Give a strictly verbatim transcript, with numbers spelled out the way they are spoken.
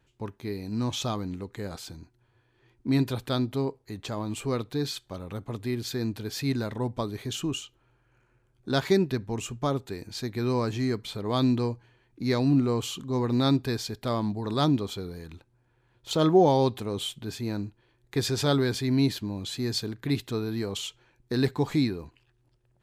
porque no saben lo que hacen. Mientras tanto, echaban suertes para repartirse entre sí la ropa de Jesús. La gente, por su parte, se quedó allí observando, y aún los gobernantes estaban burlándose de él. Salvó a otros, decían, que se salve a sí mismo si es el Cristo de Dios, el escogido.